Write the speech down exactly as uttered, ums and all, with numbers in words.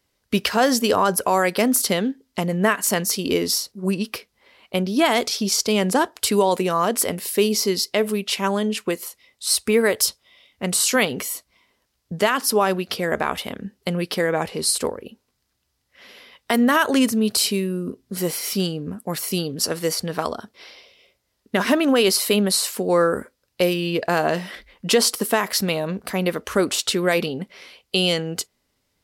because the odds are against him, and in that sense he is weak, and yet he stands up to all the odds and faces every challenge with spirit and strength. That's why we care about him, and we care about his story. And that leads me to the theme or themes of this novella. Now, Hemingway is famous for a uh, just the facts, ma'am kind of approach to writing. And